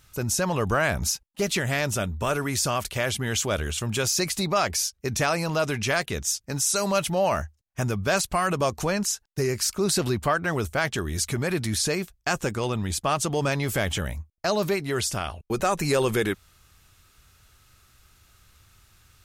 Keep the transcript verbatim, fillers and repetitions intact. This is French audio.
than similar brands. Get your hands on buttery soft cashmere sweaters from just sixty bucks, Italian leather jackets, and so much more. And the best part about Quince, they exclusively partner with factories committed to safe, ethical, and responsible manufacturing. Elevate your style without the elevated...